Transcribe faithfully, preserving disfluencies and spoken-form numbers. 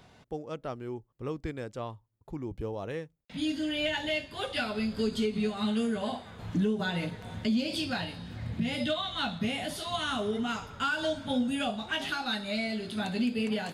ပုံအပ်တာမျိုးဘလို့တင်တဲ့အကြောင်းအခုလိုပြောပါတယ်ပြည်သူတွေကလည်းကိုတာဝန်ကိုခြေပြုံအောင်လို့တော့လိုပါတယ်အရေးကြီးပါတယ်ဘယ်တော့မှဘယ်အစိုးရဟိုမှအားလုံးပုံပြီးတော့မအပ်ထားပါနဲ့လို့ကျွန်မသတိပေးပြ